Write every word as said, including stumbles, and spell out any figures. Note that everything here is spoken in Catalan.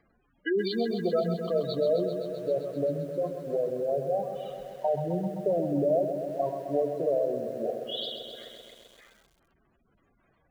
És un gran casal de planta quadrada amb un teulat a quatre aigües.